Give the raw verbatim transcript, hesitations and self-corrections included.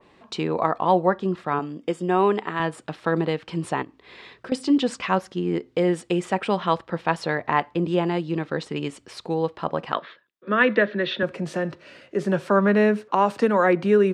to are all working from is known as affirmative consent. Kristen Juskowski is a sexual health professor at Indiana University's School of Public Health. My definition of consent is an affirmative, often or ideally